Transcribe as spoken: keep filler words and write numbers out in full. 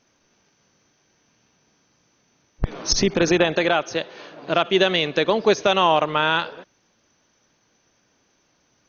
Sì, Presidente, grazie. Rapidamente, con questa norma